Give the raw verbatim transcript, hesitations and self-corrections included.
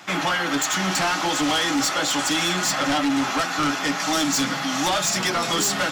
Player that's two tackles away in the special teams of having the record at Clemson. Loves to get on those special